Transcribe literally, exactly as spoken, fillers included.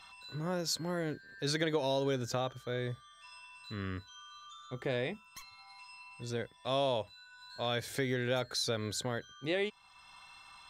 I'm not as smart. Is it gonna go all the way to the top if I... Hmm. Okay. Is there... Oh. Oh, I figured it out because I'm smart. Yeah, you